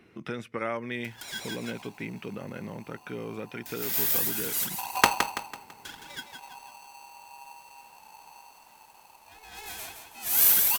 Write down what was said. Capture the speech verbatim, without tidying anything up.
ten správny, podľa mňa je to týmto dané, no, tak za tridsať rokov sa bude...